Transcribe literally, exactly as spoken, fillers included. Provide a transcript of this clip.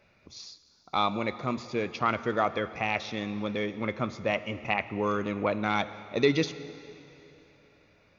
Um, when it comes to trying to figure out their passion, when they when it comes to that impact word and whatnot, and they just